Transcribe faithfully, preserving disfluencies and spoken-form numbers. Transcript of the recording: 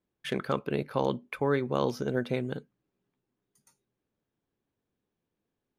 company called Tori Wells Entertainment.